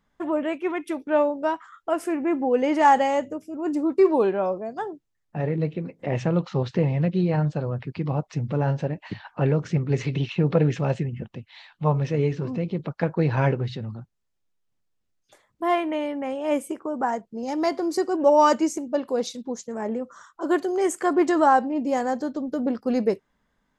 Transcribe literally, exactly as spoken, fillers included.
बोल रहा है कि मैं चुप रहूंगा और फिर भी बोले जा रहा है, तो फिर वो झूठ ही बोल रहा होगा ना। अरे लेकिन ऐसा लोग सोचते हैं ना कि ये आंसर होगा, क्योंकि बहुत सिंपल आंसर है और लोग सिंपलिसिटी के ऊपर विश्वास ही नहीं करते। वो हमेशा यही सोचते हैं कि पक्का कोई हार्ड क्वेश्चन होगा। भाई नहीं नहीं, ऐसी कोई बात नहीं है। मैं तुमसे कोई बहुत ही सिंपल क्वेश्चन पूछने वाली हूँ, अगर तुमने इसका भी जवाब नहीं दिया ना तो तुम तो बिल्कुल ही बेकार।